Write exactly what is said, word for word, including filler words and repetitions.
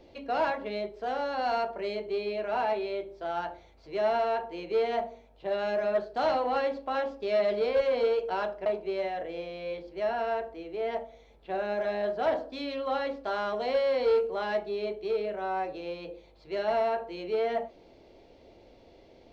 Кажется, прибирается святый вечер, вставай с постели, открой двери, святый вечер, застилай столы, клади пироги, святый вечер.